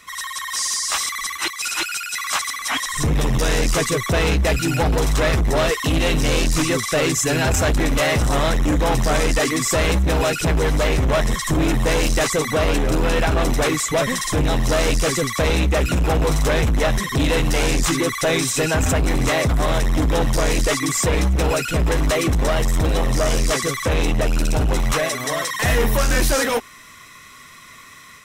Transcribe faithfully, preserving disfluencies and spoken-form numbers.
Catch a fade that you won't regret. What? Eat an egg to your face, then I slap your neck, huh? You gon' pray that you're safe, no I can't relate. What? To evade, that's a way. Do it, I'm a race. What? Swing on play, catch a fade that you won't regret. Yeah, eat an egg to your face, then I slap your neck, huh? You gon' pray that you're safe, no I can't relate. What? Swing on play, catch a fade that you won't regret. What? Hey, fuck that shit, go.